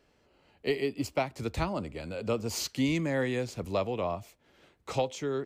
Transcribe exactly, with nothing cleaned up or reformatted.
It, it's back to the talent again. The, the scheme areas have leveled off. Culture